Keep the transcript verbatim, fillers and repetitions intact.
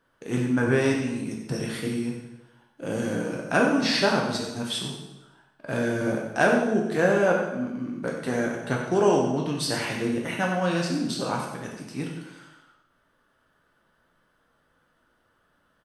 المباني التاريخية آه، أو الشعب ذات نفسه، آه، أو ك ك- كقرى ومدن ساحلية. احنا مميزين بصراحة في حاجات كتير.